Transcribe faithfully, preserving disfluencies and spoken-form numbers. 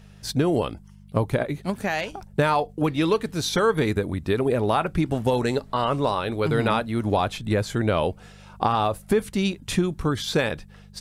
This new one. Okay. Okay. Now, when you look at the survey that we did, and we had a lot of people voting online, whether mm-hmm. or not you would watch it, yes or no, uh, fifty-two percent